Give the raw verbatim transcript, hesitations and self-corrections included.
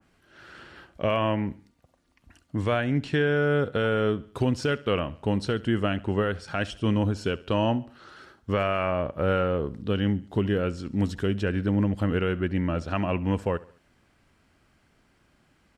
و اینکه کنسرت دارم، کنسرت توی ونکوور هشت و نه سپتامبر و داریم کلی از موزیکای جدیدمون رو می‌خوایم ارائه بدیم، از هم آلبوم فارت